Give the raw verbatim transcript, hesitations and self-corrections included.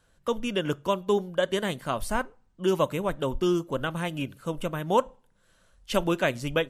Công ty Điện lực Kon Tum đã tiến hành khảo sát, đưa vào kế hoạch đầu tư của năm hai nghìn không trăm hai mươi mốt. Trong bối cảnh dịch bệnh